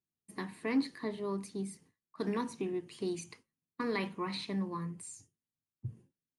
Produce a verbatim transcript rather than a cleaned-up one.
that French casualties could not be replaced, unlike Russian ones.